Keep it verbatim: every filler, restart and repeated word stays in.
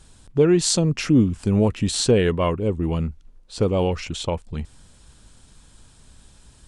"There is some truth in what you say about everyone," said Aloysius softly.